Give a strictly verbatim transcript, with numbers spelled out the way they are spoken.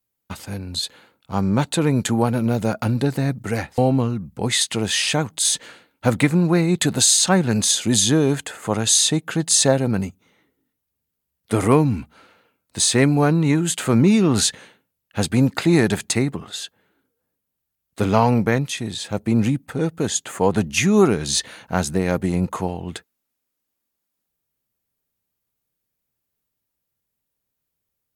Athens are muttering to one another under their breath. Formal, boisterous shouts have given way to the silence reserved for a sacred ceremony. The room, the same one used for meals, has been cleared of tables. The long benches have been repurposed for the jurors, as they are being called.